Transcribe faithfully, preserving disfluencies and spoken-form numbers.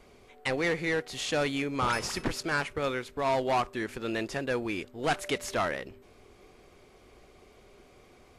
And we're here to show you my Super Smash Bros. Brawl walkthrough for the Nintendo Wii. Let's get started.